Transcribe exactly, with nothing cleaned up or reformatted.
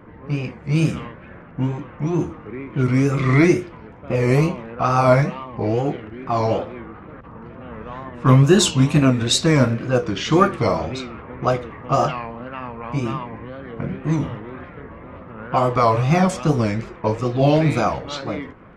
นี่นี่อูอูเรีรีเอI O owl. From this we can understand that the short vowels, like a, e, and u, are about half the length of the long vowels, like